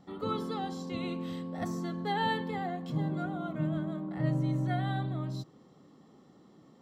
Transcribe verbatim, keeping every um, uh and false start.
گذاشتی دست برگرد کنارم عزیزم.